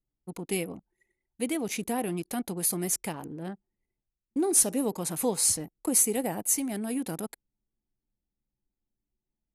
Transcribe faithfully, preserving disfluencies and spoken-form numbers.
Lo potevo. Vedevo citare ogni tanto questo mezcal. Non sapevo cosa fosse. Questi ragazzi mi hanno aiutato a